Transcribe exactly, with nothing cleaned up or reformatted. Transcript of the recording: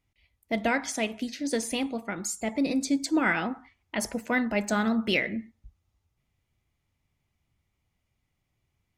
The dark side features a sample from "Steppin' Into Tomorrow" as performed by Donald Byrd.